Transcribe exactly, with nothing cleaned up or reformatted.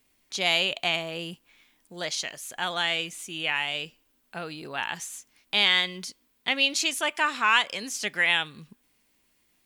J A Licious, L I C I O U S. And, I mean, she's like a hot Instagram